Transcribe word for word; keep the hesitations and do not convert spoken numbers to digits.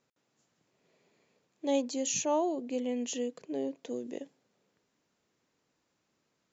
найди шоу геленджик на ютубе